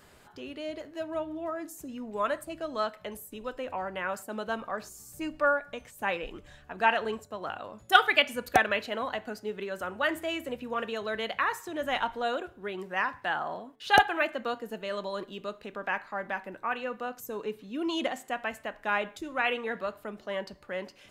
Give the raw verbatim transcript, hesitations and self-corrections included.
updated the rewards, so you want to take a look and see what they are now. Some of them are super exciting. I've got it linked below. Don't forget to subscribe to my channel. I post new videos on Wednesdays, and if you want to be alerted as soon as I upload, ring that bell. Shut Up and Write the Book is available in ebook, paperback, hardback, and audiobook, so if you need a step-by-step guide to writing your book from plan to print,